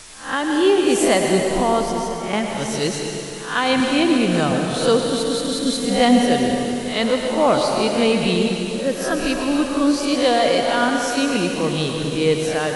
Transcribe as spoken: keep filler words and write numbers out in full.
I'm here, he said with pauses and emphasis. I am here, you know, so studentally. And of course, it may be that some people would consider it unseemly for me to be outside